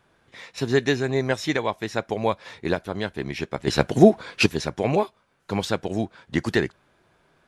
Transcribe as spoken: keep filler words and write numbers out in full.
Ça faisait des années, merci d'avoir fait ça pour moi. Et l'infirmière fait, mais j'ai pas fait ça pour vous, j'ai fait ça pour moi. Comment ça pour vous? D'écouter avec